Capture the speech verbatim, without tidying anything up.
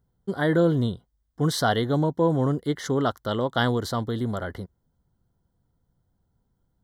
Idol न्ही, पूण सारेगमप म्हणून एक शो लागतालो कांय वर्सां पयलीं मराठींत.